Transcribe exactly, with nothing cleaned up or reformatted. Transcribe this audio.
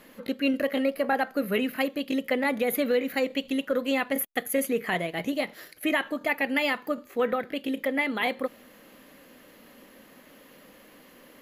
OTP inter करने के बाद आपको वेरीफाई पे क्लिक करना है। जैसे वेरीफाई पे क्लिक करोगे यहाँ पे सक्सेस लिखा आ जाएगा, ठीक है। फिर आपको क्या करना है, आपको फोर डॉट पे क्लिक करना है, माय